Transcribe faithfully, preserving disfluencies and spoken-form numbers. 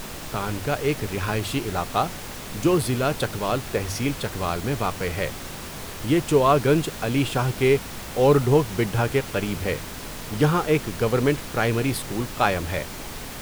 खान का एक रिहायशी इलाका जो ज़िला चकवाल तहसील चकवाल में वाक़ है। ये चोआगंज अली शाह के ओरढोक बिड्ढा के करीब है। यहाँ एक गवर्नमेंट प्राइमरी स्कूल कायम है।